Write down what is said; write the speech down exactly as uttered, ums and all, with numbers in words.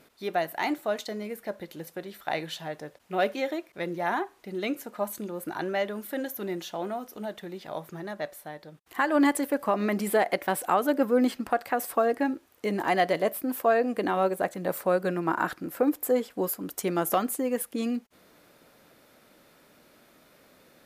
Jeweils ein vollständiges Kapitel ist für dich freigeschaltet. Neugierig? Wenn ja, den Link zur kostenlosen Anmeldung findest du in den Shownotes und natürlich auch auf meiner Webseite. Hallo und herzlich willkommen in dieser etwas außergewöhnlichen Podcast-Folge. In einer der letzten Folgen, genauer gesagt in der Folge Nummer achtundfünfzig, wo es ums Thema Sonstiges ging,